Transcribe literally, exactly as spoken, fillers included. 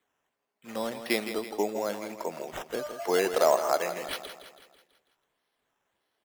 No entiendo cómo alguien como usted puede trabajar en esto.